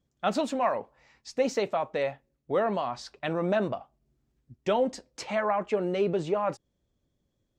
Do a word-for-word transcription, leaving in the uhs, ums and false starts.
Until tomorrow, stay safe out there, wear a mask, and remember, don't tear out your neighbor's yards.